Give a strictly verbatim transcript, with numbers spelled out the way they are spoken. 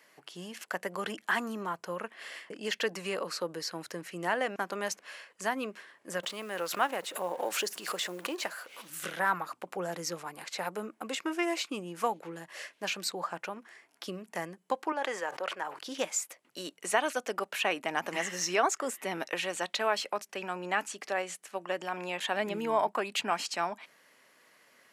W kategorii animator jeszcze dwie osoby są w tym finale, natomiast zanim zaczniemy rozmawiać o, o wszystkich osiągnięciach w ramach popularyzowania, chciałabym, abyśmy wyjaśnili w ogóle naszym słuchaczom, kim ten popularyzator nauki jest. I zaraz do tego przejdę, natomiast w związku z tym, że zaczęłaś od tej nominacji, która jest w ogóle dla mnie szalenie miłą okolicznością,